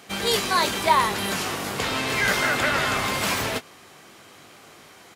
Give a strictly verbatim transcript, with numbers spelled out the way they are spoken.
Eat my dust!